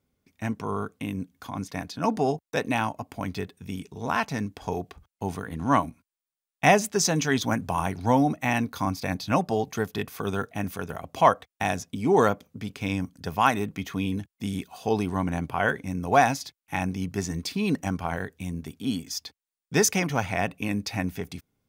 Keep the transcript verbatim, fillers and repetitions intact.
emperor in Constantinople that now appointed the Latin Pope over in Rome. As the centuries went by, Rome and Constantinople drifted further and further apart as Europe became divided between the Holy Roman Empire in the west and the Byzantine Empire in the east. This came to a head in ten fifty.